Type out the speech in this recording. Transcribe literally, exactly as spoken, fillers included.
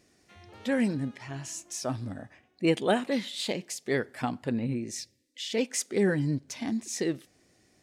During the past summer, the Atlanta Shakespeare Company's Shakespeare Intensive